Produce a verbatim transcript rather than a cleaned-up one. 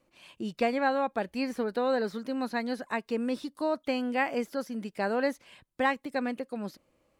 y que ha llevado a partir, sobre todo de los últimos años, a que México tenga estos indicadores prácticamente como